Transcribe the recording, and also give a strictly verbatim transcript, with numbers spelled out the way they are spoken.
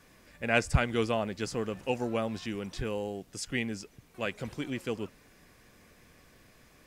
And as time goes on, it just sort of overwhelms you until the screen is like completely filled with